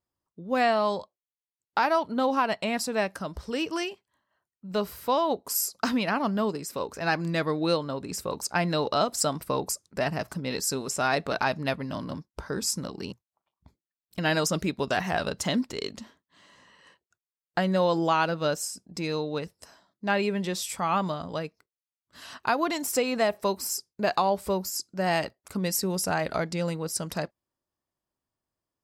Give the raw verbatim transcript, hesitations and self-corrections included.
Well, I don't know how to answer that completely. The folks, I mean, I don't know these folks, and I never will know these folks. I know of some folks that have committed suicide, but I've never known them personally. And I know some people that have attempted. I know a lot of us deal with not even just trauma. Like, I wouldn't say that folks, that all folks that commit suicide are dealing with some type